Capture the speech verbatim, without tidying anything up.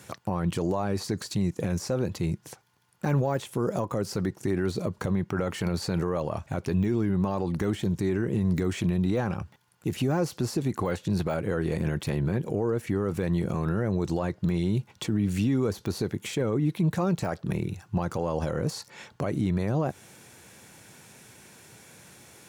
on July sixteenth and seventeenth. And watch for Elkhart Civic Theater's upcoming production of Cinderella at the newly remodeled Goshen Theater in Goshen, Indiana. If you have specific questions about area entertainment, or if you're a venue owner and would like me to review a specific show, you can contact me, Michael L. Harris, by email at